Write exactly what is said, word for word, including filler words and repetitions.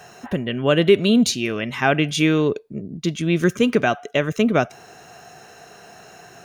happened and what did it mean to you? And how did you, did you ever think about, ever think about that?